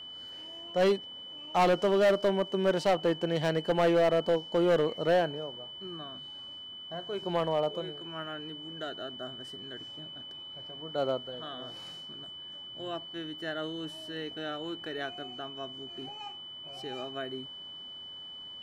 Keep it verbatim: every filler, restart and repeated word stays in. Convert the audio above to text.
तो हालत वगैरह तो मतलब मेरे हिसाब से इतनी है नहीं, कमाई वाला तो कोई और रहा नहीं होगा ना, है कोई कमाने वाला तो नहीं, कमाना नहीं, बूढ़ा दादा वैसे लड़कियों का तो। अच्छा बूढ़ा दादा है। हाँ वो आप पे बेचारा वो उससे वो करया करदा बाबू की सेवा बाड़ी।